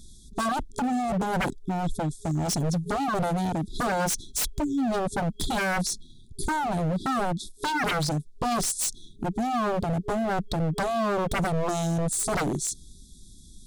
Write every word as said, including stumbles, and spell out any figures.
About three velvet waterfalls and variegated hills springing from caves, curling huge fingers of beasts around and about and down to the main cities.